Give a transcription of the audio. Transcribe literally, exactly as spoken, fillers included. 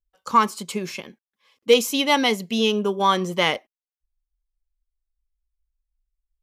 Constitution. They see them as being the ones that